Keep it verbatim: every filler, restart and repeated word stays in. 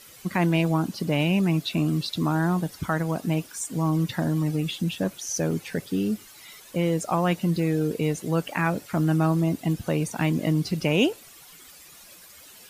think I may want today may change tomorrow. That's part of what makes long-term relationships so tricky, is all I can do is look out from the moment and place I'm in today